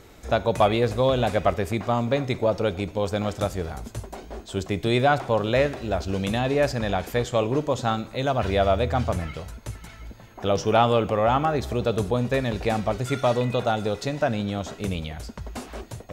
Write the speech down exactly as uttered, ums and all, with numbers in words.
Esta Copa Viesgo en la que participan veinticuatro equipos de nuestra ciudad. Sustituidas por L E D las luminarias en el acceso al Grupo San en la barriada de Campamento. Clausurado el programa Disfruta tu puente, en el que han participado un total de ochenta niños y niñas.